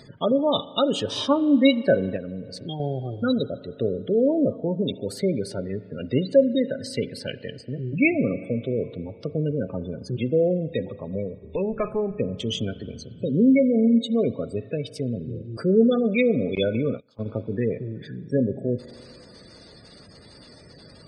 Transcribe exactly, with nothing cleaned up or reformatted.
あれはある種反デジタルみたいなものですよ。はい、なんでかっていうと、ドローンがこういうふうにこう制御されるっていうのはデジタルデータで制御されてるんですね。うん、ゲームのコントロールと全く同じような感じなんですよ。自動運転とかも遠隔運転が中心になってくるんですよ。人間の認知能力は絶対必要なんで、うん、車のゲームをやるような感覚で、うん、全部こう